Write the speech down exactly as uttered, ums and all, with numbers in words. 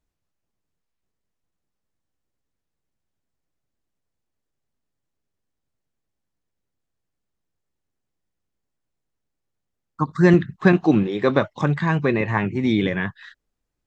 ก็เพื่อนเพื่อนกลุ่มนี้ก็แบบค่อนข้างไปในทางที่ดีเลยนะ